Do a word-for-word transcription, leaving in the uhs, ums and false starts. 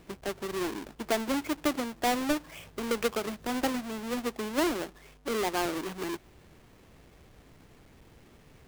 que está ocurriendo. Y también siempre orientarlo en lo que corresponde a las medidas de cuidado, el lavado de las manos.